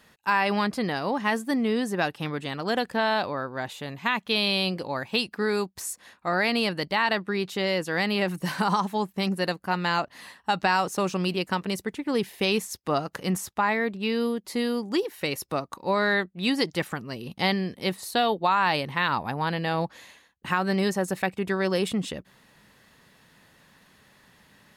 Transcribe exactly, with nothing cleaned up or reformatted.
I want to know, has the news about Cambridge Analytica or Russian hacking or hate groups or any of the data breaches or any of the awful things that have come out about social media companies, particularly Facebook, inspired you to leave Facebook or use it differently? And if so, why and how? I want to know how the news has affected your relationship.